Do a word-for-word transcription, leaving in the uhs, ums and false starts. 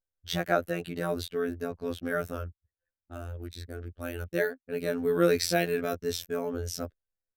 check out Thank You Del, the story of the Del Close Marathon, uh, which is going to be playing up there. And again, we're really excited about this film, and it's something